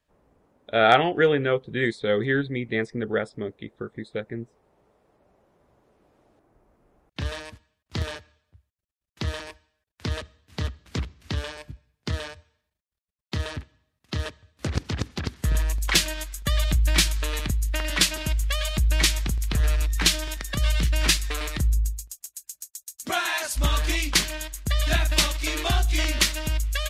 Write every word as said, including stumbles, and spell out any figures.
Uh, I don't really know what to do, so here's me dancing the brass monkey for a few seconds. Brass monkey, that funky monkey.